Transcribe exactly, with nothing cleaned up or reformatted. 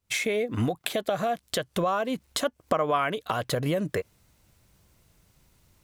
देशे मुख्यतः चत्वारि छत्पर्वाणि आचर्यन्ते।